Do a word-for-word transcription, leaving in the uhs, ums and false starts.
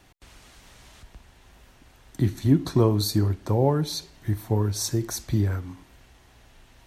If you close your doors before six p m